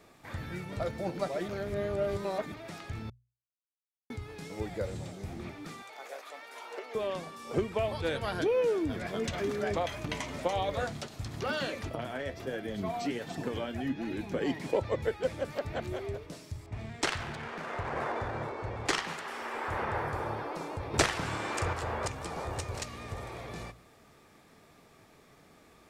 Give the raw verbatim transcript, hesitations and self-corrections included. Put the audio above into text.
I don't like it right now. Oh, we got it on video. Who, uh, who bought that? Woo! Father? I asked that in jest because I knew who had paid for it.